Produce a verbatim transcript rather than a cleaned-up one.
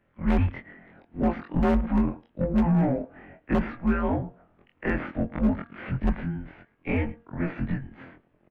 rate was lower overall, as well as for both citizens and residents.